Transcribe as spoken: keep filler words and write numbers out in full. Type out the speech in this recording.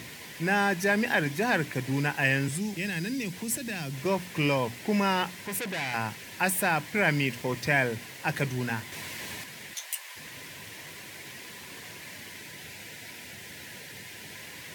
na jami'ar jihar Kaduna a yanzu yana nan ne kusa da Golf Club kuma kusa da Asa Pyramid Hotel a Kaduna.